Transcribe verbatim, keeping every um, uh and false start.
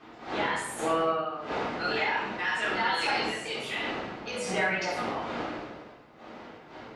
Yes. Whoa. Okay. Yeah. That's a that's really good distinction. It's very difficult.